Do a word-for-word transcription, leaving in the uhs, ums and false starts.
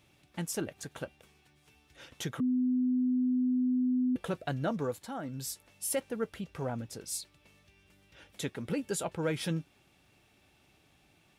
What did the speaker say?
and select a clip. To create the clip a number of times, set the repeat parameters. To complete this operation,